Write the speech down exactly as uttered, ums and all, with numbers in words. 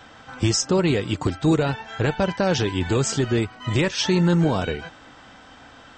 Історія і культура, репортажі і досліди, вірші і мемуари.